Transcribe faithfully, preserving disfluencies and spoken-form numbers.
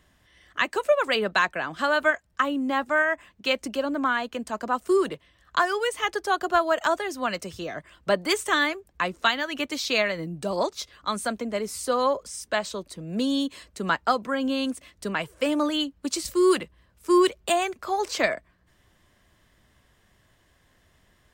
I come from a radio background. However, I never get to get on the mic and talk about food. I always had to talk about what others wanted to hear. But this time, I finally get to share and indulge on something that is so special to me, to my upbringings, to my family, which is food. Food and culture.